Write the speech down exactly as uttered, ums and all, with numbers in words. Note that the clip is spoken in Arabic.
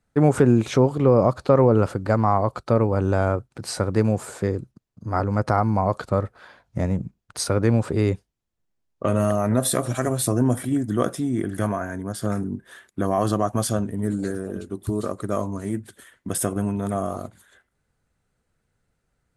بتستخدمه في الشغل اكتر ولا في الجامعة اكتر ولا بتستخدمه في معلومات عامة اكتر؟ يعني بتستخدمه في ايه؟ انا عن نفسي اكتر حاجه بستخدمها فيه دلوقتي الجامعه، يعني مثلا لو عاوز ابعت مثلا ايميل لدكتور او كده او معيد، بستخدمه ان انا